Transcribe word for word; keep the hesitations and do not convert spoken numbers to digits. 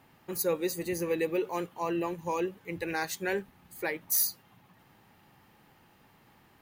service which is available on all long-haul international flights.